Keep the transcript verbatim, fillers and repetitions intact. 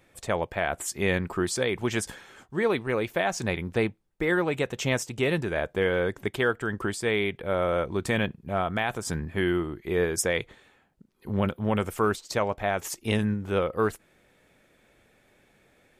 telepaths in Crusade, which is really, really fascinating. They barely get the chance to get into that. The the character in Crusade, uh, Lieutenant uh, Matheson, who is a one one of the first telepaths in the Earth,